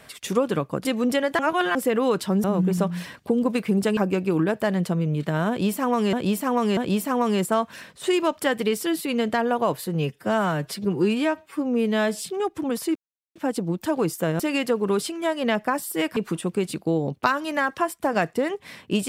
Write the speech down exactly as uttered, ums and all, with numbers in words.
줄어들었거든요. 이제 문제는 따갈랑세로 전 음. 그래서 공급이 굉장히 가격이 올랐다는 점입니다. 이 상황에 이 상황에 이 상황에서 수입업자들이 쓸 수 있는 달러가 없으니까 지금 의약품이나 식료품을 수입 하지 못하고 있어요. 세계적으로 식량이나 가스에 부족해지고 빵이나 파스타 같은 이제